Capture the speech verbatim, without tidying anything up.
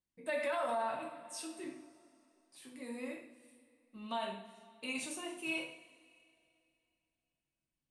Te acaba. Yo te. Yo quedé mal. Eh, yo sabes que